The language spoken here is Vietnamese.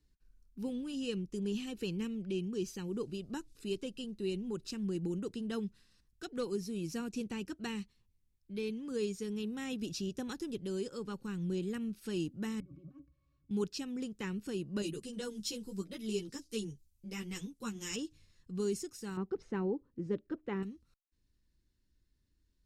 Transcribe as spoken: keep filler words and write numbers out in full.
Vùng nguy hiểm từ mười hai phẩy năm đến mười sáu độ Vĩ Bắc, phía Tây kinh tuyến một trăm mười bốn độ Kinh Đông, cấp độ rủi ro thiên tai cấp ba. Đến mười giờ ngày mai, vị trí tâm áp thấp nhiệt đới ở vào khoảng mười lăm phẩy ba độ Vĩ Bắc, một trăm lẻ tám phẩy bảy độ Kinh Đông trên khu vực đất liền các tỉnh Đà Nẵng, Quảng Ngãi, với sức gió cấp sáu, giật cấp tám.